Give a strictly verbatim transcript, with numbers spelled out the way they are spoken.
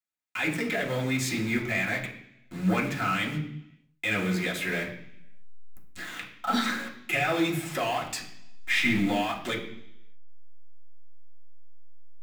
I think I've only seen you panic one time, and it was yesterday. Uh, Callie thought she lost, like,